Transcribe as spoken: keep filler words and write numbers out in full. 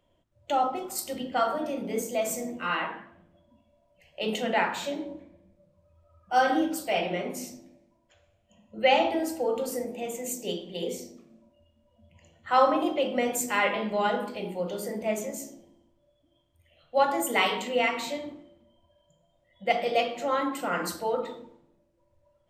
Topics to be covered in this lesson are Introduction, Early Experiments, Where does photosynthesis take place, How many pigments are involved in photosynthesis, What is light reaction, the electron transport,